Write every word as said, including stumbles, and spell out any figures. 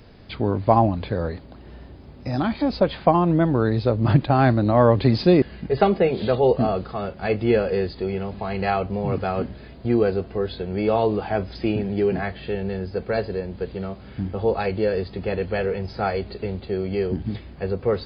were voluntary. And I have such fond memories of my time in R O T C. It's something, the whole uh, idea is to, you know, find out more about you as a person. We all have seen you in action as the president, but, you know, the whole idea is to get a better insight into you as a person.